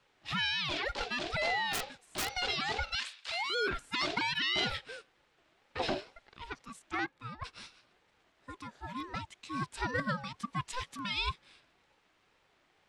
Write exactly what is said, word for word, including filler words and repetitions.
Tomahawk to protect me.